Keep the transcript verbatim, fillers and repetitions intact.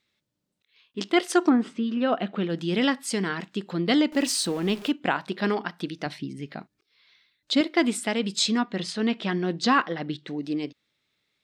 Il terzo consiglio è quello di relazionarti con delle persone che praticano attività fisica. Cerca di stare vicino a persone che hanno già l'abitudine